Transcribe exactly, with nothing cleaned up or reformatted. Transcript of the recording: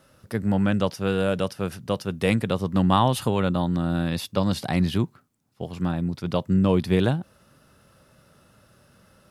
Kijk, op het moment dat we, dat we, dat we denken dat het normaal is geworden, dan, uh, is, dan is het einde zoek. Volgens mij moeten we dat nooit willen.